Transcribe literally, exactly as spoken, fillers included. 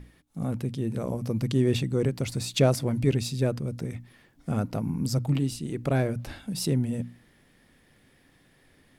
а, такие дела. Вот он такие вещи говорит, то, что сейчас вампиры сидят в этой, а, там, закулисье и правят всеми